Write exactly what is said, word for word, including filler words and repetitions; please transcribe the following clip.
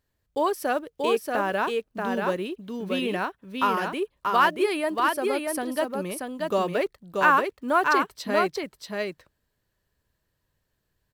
ओ सब एकतारा, दूबरी, वीणा आदि वाद्य यंत्र सभक संगत मे गबैत आ नचैत छथि।